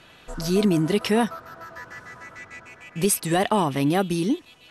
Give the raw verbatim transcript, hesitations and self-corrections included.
gir mindre kø. Hvis du er avhengig av bilen,